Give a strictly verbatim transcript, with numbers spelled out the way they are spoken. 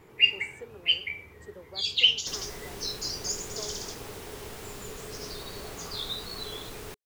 was similar to the Western concept of soul.